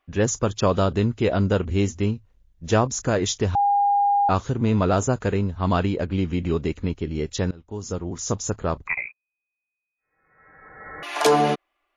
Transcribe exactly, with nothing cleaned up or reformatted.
Dress पर चौदह दिन के अंदर भेज दें। जॉब्स का इश्तिहार आखिर में मलाजा करें। हमारी अगली वीडियो देखने के लिए चैनल को जरूर सब्सक्राइब करें।